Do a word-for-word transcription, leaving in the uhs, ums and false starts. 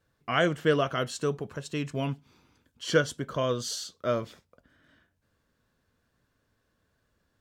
I would feel like I'd still put Prestige one just because of